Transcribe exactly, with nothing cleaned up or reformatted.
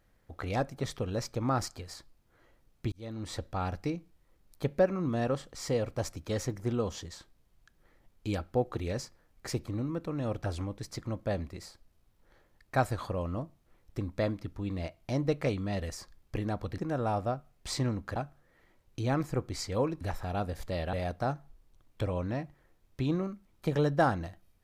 λογοκριάτικες στολές και μάσκες. Πηγαίνουν σε πάρτι και παίρνουν μέρος σε εορταστικές εκδηλώσεις. Οι απόκριες ξεκινούν με τον εορτασμό της Τσικνοπέμπτης. Κάθε χρόνο, την Πέμπτη που είναι έντεκα ημέρες πριν από την Ελλάδα, ψήνουν κρέα, οι άνθρωποι σε όλη την καθαρά Δευτέρα, κρέατα, τρώνε, πίνουν και γλεντάνε,